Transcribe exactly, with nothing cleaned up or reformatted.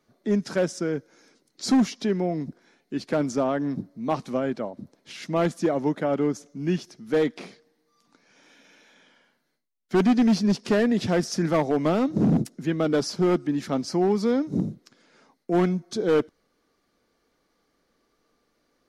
Interesse, Zustimmung. Ich kann sagen, macht weiter. Schmeißt die Avocados nicht weg. Für die, die mich nicht kennen, ich heiße Sylvain Romain. Wie man das hört, bin ich Franzose. Und äh,